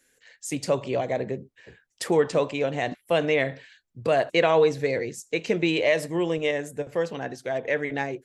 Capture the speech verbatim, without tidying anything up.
see Tokyo. I got a good tour Tokyo and had fun there, but it always varies. It can be as grueling as the first one I described every night,